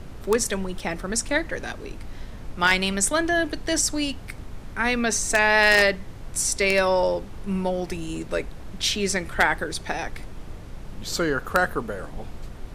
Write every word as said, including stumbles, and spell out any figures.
wisdom we can from his character that week. My name is Linda, but this week I'm a sad, stale, moldy, like, cheese and crackers pack. So you're a Cracker Barrel.